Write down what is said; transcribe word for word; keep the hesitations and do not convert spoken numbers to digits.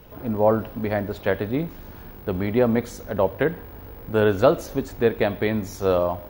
involved behind the strategy, the media mix adopted, the results which their campaigns uh,